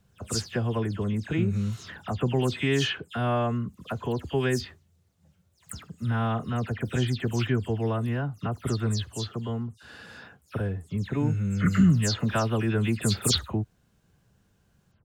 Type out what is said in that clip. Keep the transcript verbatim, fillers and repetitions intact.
a presťahovali do Nitry. Mm-hmm. A to bolo tiež um, ako odpoveď na, na také prežitie Božieho povolania nadprirodzeným spôsobom pre Nitru. Mm-hmm. Ja som kázal jeden víkend v Srbsku